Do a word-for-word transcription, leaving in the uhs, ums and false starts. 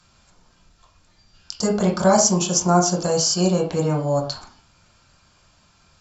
ты прекрасен шестнадцатая серия перевод